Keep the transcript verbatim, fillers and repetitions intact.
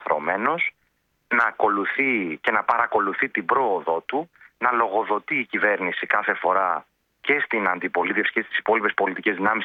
φρωμένος, να ακολουθεί και να παρακολουθεί την πρόοδό του, να λογοδοτεί η κυβέρνηση κάθε φορά και στην αντιπολίτευση και στις υπόλοιπες πολιτικές δυνάμεις